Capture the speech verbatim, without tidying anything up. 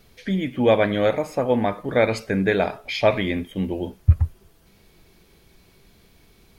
Espiritua baino errazago makurrarazten dela sarri entzun dugu.